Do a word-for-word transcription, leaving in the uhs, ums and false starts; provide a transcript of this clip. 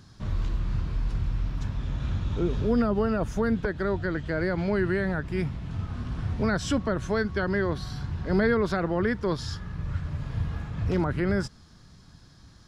Una buena fuente creo que le quedaría muy bien aquí. Una super fuente, amigos, en medio de los arbolitos. Imagínense.